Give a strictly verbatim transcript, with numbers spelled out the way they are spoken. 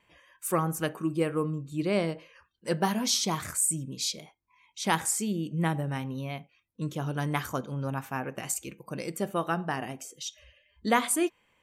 فرانز و کروگر رو میگیره براش شخصی میشه. شخصی نه به معنی اینکه حالا نخواد اون دو نفر رو دستگیر بکنه، اتفاقا برعکسش. لحظه